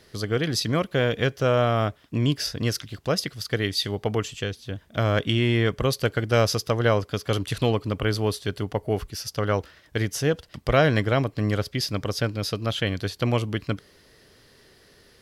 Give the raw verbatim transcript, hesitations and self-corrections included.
Заговорили, семерка — это микс нескольких пластиков, скорее всего, по большей части. И просто когда составлял, скажем, технолог на производстве этой упаковки, составлял рецепт, правильно и грамотно не расписано процентное соотношение. То есть это может быть,